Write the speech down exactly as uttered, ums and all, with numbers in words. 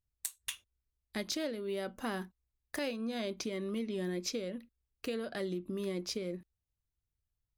acel i wi apar ka inyayo tyen milion acel kelo alip mia acel